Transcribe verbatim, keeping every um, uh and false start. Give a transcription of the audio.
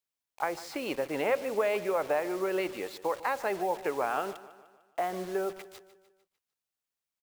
I see that in every way you are very religious, for as I walked around and looked